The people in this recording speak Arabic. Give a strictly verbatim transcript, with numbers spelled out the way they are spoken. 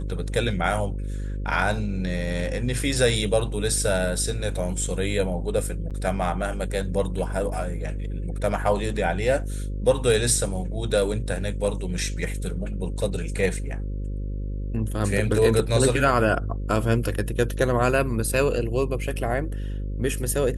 كنت بتكلم معاهم عن آه، ان في زي برضو لسه سنة عنصرية موجودة في المجتمع، مهما كان برضو حاو- يعني المجتمع حاول يقضي عليها، برضو هي لسه موجودة، وانت هناك برضو مش بيحترموك بالقدر الكافي يعني. مم، فهمتك. فهمت بس انت وجهة بتتكلم كده نظري؟ على اه فهمتك، انت كده بتتكلم على مساوئ الغربة بشكل عام، مش مساوئ